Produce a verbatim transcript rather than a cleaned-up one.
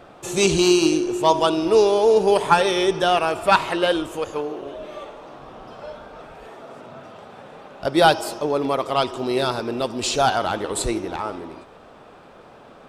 فيه فظنوه حيدر فحل الفحول. أبيات أول مرة أقرأ لكم إياها من نظم الشاعر علي عسيلي العاملي.